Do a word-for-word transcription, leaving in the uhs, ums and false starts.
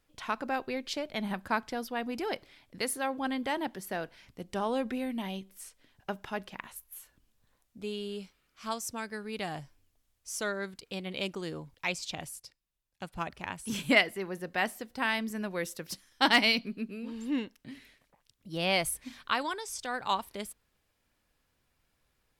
talk about weird shit, and have cocktails while we do it. This is our one and done episode, the dollar beer nights of podcasts. The house margarita served in an igloo ice chest of podcasts. Yes, it was the best of times and the worst of times. Yes. I want to start off this